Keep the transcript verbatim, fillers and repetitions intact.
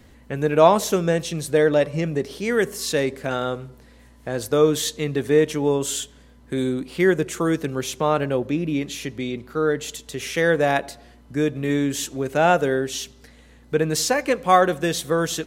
And then it also mentions there, let him that heareth say, come, as those individuals who hear the truth and respond in obedience should be encouraged to share that good news with others. But in the second part of this verse, it